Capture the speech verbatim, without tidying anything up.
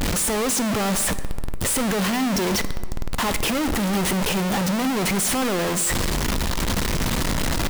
Saracenboss, single-handed, had killed the heathen king and many of his followers.